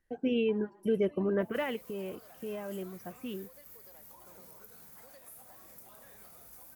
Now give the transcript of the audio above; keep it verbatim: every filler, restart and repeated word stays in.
Así nos fluye como natural que, que hablemos así.